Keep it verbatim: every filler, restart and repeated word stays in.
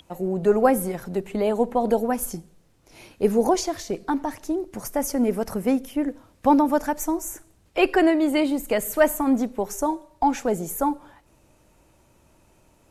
ou de loisirs depuis l'aéroport de Roissy et vous recherchez un parking pour stationner votre véhicule pendant votre absence? Économisez jusqu'à soixante-dix pour cent en choisissant